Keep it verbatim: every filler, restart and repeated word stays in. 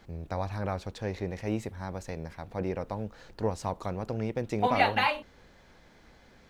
แต่ว่าทางเราชดเชยคืนได้แค่ ยี่สิบห้าเปอร์เซ็นต์ นะครับพอดีเราต้องตรวจสอบก่อนว่าตรงนี้เป็นจริงหรือเปล่าอยากได้